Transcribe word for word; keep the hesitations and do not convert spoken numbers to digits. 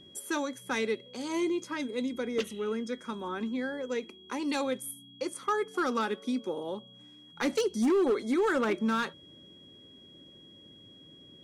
So excited anytime anybody is willing to come on here. Like, I know it's it's hard for a lot of people. I think you you were like not